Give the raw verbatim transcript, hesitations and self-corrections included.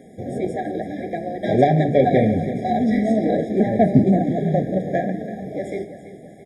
sisällä, mikä voidaan... Lämmin tekemään. Ja sitten